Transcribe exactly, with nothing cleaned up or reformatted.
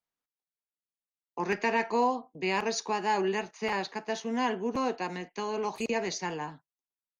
Horretarako, beharrezkoa da ulertzea askatasuna helburu eta metodologia bezala.